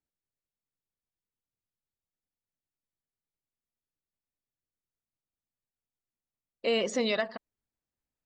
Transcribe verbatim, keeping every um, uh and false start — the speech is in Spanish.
Eh, señora,